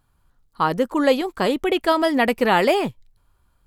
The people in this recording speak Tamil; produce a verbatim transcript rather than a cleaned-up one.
அதுக்குள்ளயும் கை பிடிக்காமல் நடக்கிறாளே.